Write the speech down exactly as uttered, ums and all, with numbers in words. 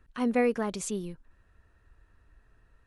I'm very glad to see you.